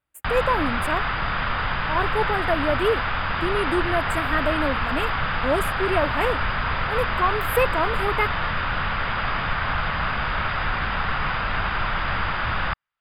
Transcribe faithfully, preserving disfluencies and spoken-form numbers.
त्यस्तै त हुन्छ। अर्कोपल्ट यदि तिमी डुब्न चाहँदैनौ भने होस पुर्याऊ है, अनि कमसेकम एउटा